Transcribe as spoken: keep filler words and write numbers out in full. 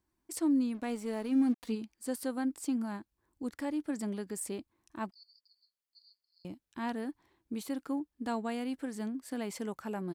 बै समनि बायजोआरि मन्थ्रि जस'वन्त सिंहआ उदखारिफोरजों लोगोसे आफगानिस्तानआव दावबायो आरो बिसोरखौ दावबायारिफोरजों सोलाय सोल' खालामो।